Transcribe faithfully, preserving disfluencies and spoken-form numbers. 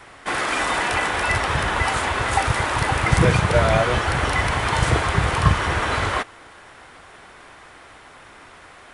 Questa strada